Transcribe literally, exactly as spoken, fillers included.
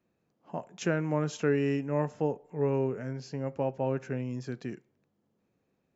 Hock Chuan Monastery Norfolk Road and Singapore Power Training Institute